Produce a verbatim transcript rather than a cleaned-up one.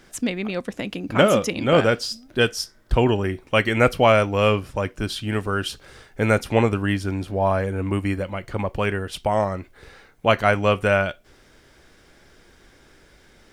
It's maybe me overthinking Constantine. No, no, but... that's that's totally like, and that's why I love like this universe, and that's one of the reasons why in a movie that might come up later, Spawn, like I love that.